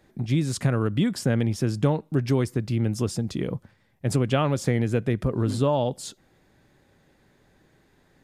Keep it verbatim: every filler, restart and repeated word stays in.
And Jesus kind of rebukes them and he says, don't rejoice that demons listen to you. And so what John was saying is that they put results